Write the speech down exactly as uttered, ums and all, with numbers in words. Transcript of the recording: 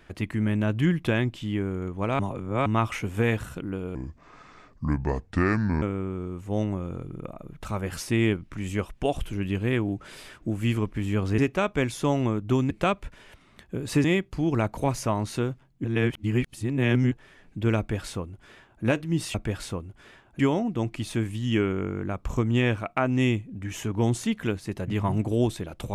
catéchumène adulte hein, qui euh, voilà, va, marche vers le, le baptême, euh, vont euh, traverser plusieurs portes, je dirais, ou, ou vivre plusieurs étapes. Elles sont données étapes, euh, c'est pour la croissance de la personne, l'admission de la personne. Donc, qui se vit euh, la première année du second cycle, c'est-à-dire en gros, c'est la troisième